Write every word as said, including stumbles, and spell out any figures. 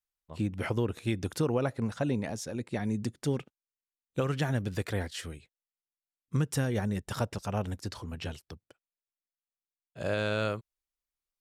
أكيد بحضورك أكيد دكتور، ولكن خليني أسألك يعني دكتور، لو رجعنا بالذكريات شوي، متى يعني اتخذت القرار أنك تدخل مجال الطب؟ أه